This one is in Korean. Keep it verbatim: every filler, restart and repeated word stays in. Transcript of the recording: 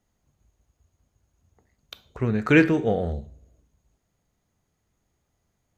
그러네. 그래도 어. 어.